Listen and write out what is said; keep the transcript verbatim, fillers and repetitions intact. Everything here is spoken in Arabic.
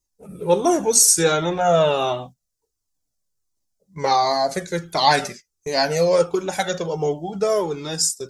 والله بص يعني انا مع فكرة عادي، يعني هو كل حاجة تبقى موجودة والناس